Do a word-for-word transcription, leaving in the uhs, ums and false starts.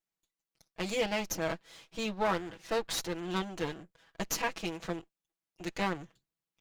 A year later he won Folkestone, London, attacking from the gun.